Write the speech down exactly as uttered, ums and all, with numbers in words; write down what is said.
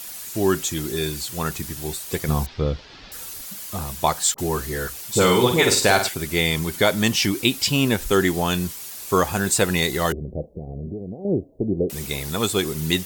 forward to is one or two people sticking off the uh, box score here. So looking at the stats for the game, we've got Minshew eighteen of thirty-one for one hundred seventy-eight yards and a touchdown. And that was pretty late in the game. That was like mid